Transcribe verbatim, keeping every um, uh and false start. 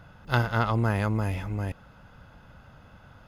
อ่าอ่าเอาใหม่เอาใหม่เอาใหม่